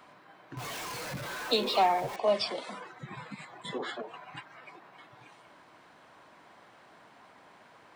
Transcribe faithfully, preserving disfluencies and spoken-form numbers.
一天儿过去了。就是。